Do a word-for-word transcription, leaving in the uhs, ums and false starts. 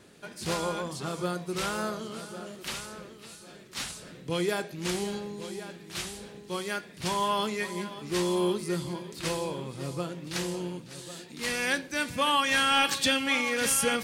تا ابد رفت باید مون باید پای این روزه ها تا ابد مون یه دفاع یخ که میرسه